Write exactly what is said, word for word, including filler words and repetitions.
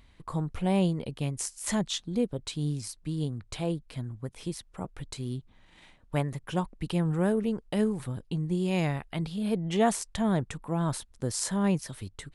complain against such liberties being taken with his property, when the clock began rolling over in the air, and he had just time to grasp the sides of it to